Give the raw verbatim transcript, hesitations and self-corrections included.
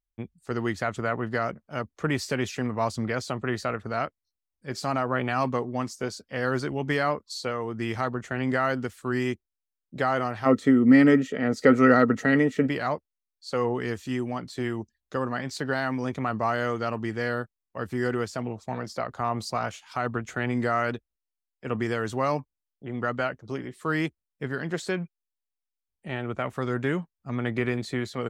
for the weeks after that. We've got a pretty steady stream of awesome guests. I'm pretty excited for that. It's not out right now, but once this airs, it will be out. So the hybrid training guide, the free guide on how to manage and schedule your hybrid training should be out. So if you want to go over to my Instagram, link in my bio, that'll be there. Or if you go to assembleperformance.com slash hybrid training guide, it'll be there as well. You can grab that completely free if you're interested. And without further ado, I'm going to get into some of the